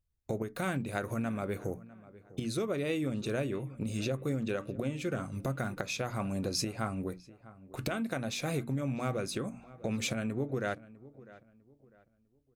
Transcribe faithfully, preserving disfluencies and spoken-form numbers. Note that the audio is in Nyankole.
obwe kandi hariho n'amabeho. Izooba lyayeyongerayo nihija kweyongera kugwa enjura mpaka nka shaaha mwenda z'ihangwe. Kutandika na shaaha ikumi omu mwabazyo, omushana nibwo gura